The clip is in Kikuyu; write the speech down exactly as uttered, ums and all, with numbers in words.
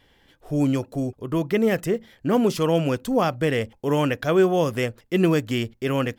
Hunyũku. Ũndũ ũngĩ nĩ atĩ no mũcoro ũmwe tu wa mbere ũroneka wĩ wothe, ĩno ĩngĩ ĩroneka